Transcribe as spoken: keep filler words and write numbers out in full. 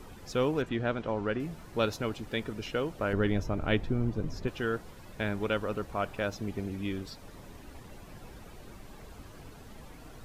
So if you haven't already, let us know what you think of the show by rating us on iTunes and Stitcher and whatever other podcast medium you use.